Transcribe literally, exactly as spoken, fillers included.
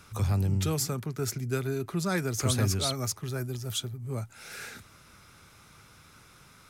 kochanym... Joe Sample to jest lider Crusaders, Crusaders. a u nas Crusaders zawsze była.